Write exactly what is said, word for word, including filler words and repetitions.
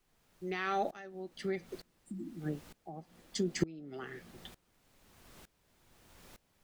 Now I will drift off to dreamland.